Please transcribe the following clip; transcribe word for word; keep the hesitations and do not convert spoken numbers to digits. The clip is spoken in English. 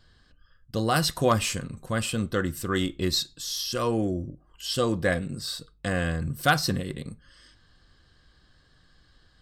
The last question, question thirty-three, is so, so dense and fascinating.